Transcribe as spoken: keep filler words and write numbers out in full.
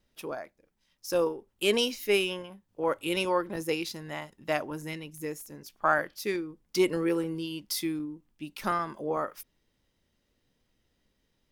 retroactive. So anything or any organization that, that was in existence prior to didn't really need to become or